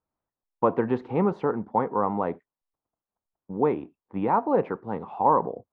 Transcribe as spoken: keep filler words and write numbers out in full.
But there just came a certain point where I'm like, wait, the Avalanche are playing horrible.